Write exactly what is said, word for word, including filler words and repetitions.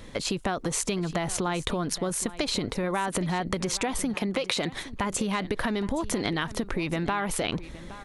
That she felt the sting of their sly taunts was sufficient to arouse in her the distressing conviction that he had become important enough to prove embarrassing.